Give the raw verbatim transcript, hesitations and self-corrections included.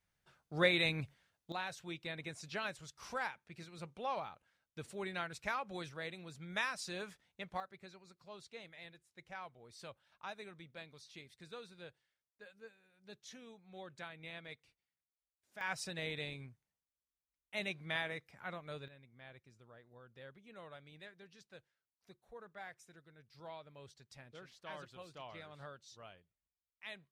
rating last weekend against the Giants was crap because it was a blowout. The 49ers-Cowboys rating was massive, in part because it was a close game, and it's the Cowboys. So I think it'll be Bengals-Chiefs because those are the, the, the, the two more dynamic, fascinating, enigmatic. I don't know that enigmatic is the right word there, but you know what I mean. They're, they're just the, the quarterbacks that are going to draw the most attention. They're stars as opposed of stars. to Jalen Hurts. Right. And